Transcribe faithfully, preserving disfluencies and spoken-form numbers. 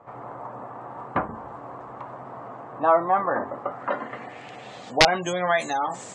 Now remember, what I'm doing right now